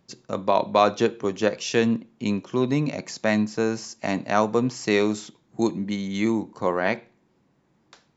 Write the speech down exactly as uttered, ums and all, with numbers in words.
about budget projection, including expenses and album sales, would be you, correct?